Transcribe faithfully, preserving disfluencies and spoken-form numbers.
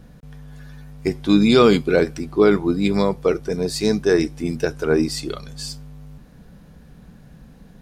Estudió y practicó el budismo perteneciente a distintas tradiciones.